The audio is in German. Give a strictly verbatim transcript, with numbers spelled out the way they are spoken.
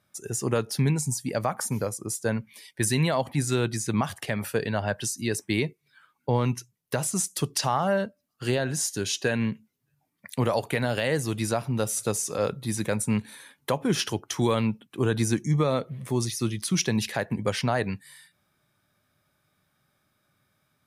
ist oder zumindest wie erwachsen das ist. Denn wir sehen ja auch diese, diese Machtkämpfe innerhalb des I S B und das ist total realistisch, denn oder auch generell so die Sachen, dass, dass äh, diese ganzen Doppelstrukturen oder diese über, wo sich so die Zuständigkeiten überschneiden.